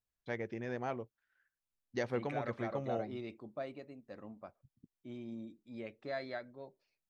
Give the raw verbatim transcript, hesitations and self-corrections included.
O sea, ¿qué tiene de malo? Ya fue Sí, como que claro, fui claro, claro. como, Y disculpa ahí que te interrumpa. Y, y es que hay algo